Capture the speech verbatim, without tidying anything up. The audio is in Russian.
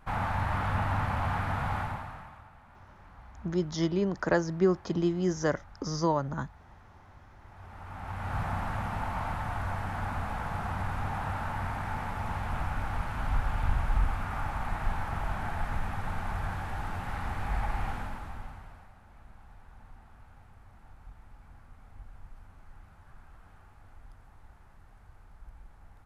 виджи-линк разбил телевизор зона